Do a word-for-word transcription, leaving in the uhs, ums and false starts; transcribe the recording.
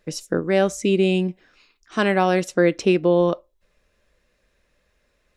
for rail seating, one hundred dollars for a table.